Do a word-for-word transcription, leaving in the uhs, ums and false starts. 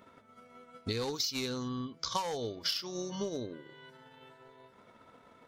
流星透书目。